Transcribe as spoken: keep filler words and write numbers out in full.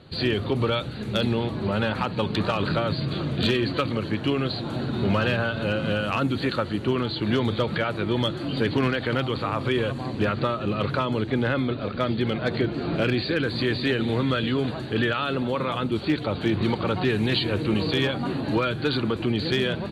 كبرى أنه معناها حتى القطاع الخاص جاي يستثمر في تونس ومعناها عنده ثقة في تونس. واليوم التوقيعات هذوما سيكون هناك ندوة صحفية لإعطاء الأرقام، ولكن أهم الأرقام ديما نأكد الرسالة السياسية المهمة اليوم اللي العالم ورى عنده ثقة في الديمقراطية الناشئة التونسية والتجربة التونسية.